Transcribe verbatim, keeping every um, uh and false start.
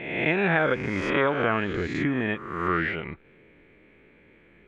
and have it scaled down into a two minute version.